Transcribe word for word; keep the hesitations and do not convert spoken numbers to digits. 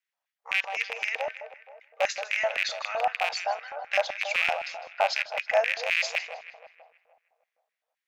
Martí Ribera va estudiar a l'Escola Massana d'Arts Visuals, Arts Aplicades i Disseny.